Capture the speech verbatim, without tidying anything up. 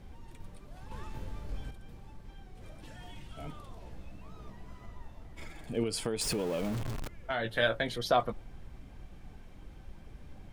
It was first to eleven. All right, chat. Thanks for stopping.